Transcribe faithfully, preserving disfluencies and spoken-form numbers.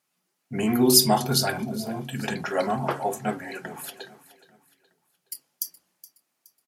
Mingus machte seine U-Boot über den Drummer auf offener Bühne Luft.